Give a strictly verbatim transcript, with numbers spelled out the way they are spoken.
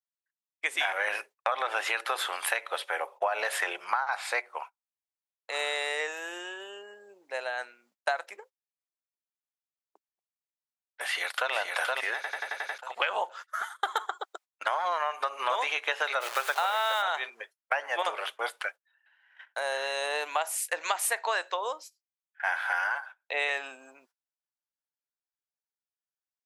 ¿Qué sigue? A ver, todos los desiertos son secos, pero ¿cuál es el más seco? El de la Antártida. ¿Desierto de la Antártida? ¡A huevo! No, no, no, no, no dije que esa es la respuesta correcta. Ah, más bien me extraña bueno, tu respuesta. Eh, más, el más seco de todos. Ajá. El...